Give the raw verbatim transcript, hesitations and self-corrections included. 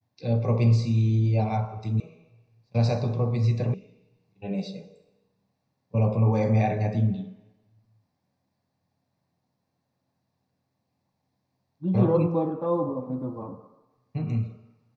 eh, provinsi yang aku tinggi, salah satu provinsi terbaik di Indonesia, walaupun U M R-nya tinggi. Jujur aku baru tahu bang itu bang. Mm-mm.